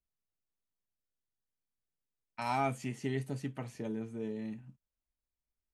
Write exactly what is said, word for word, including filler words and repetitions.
Ah, sí, sí he visto así parciales de...